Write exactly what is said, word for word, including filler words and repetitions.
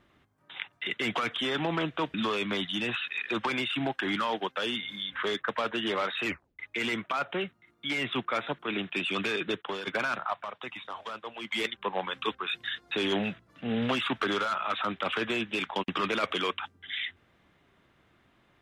En cualquier momento, lo de Medellín es, es buenísimo, que vino a Bogotá y, y fue capaz de llevarse el empate y en su casa pues la intención de, de poder ganar, aparte de que está jugando muy bien y por momentos pues se vio un, muy superior a, a Santa Fe desde el control de la pelota.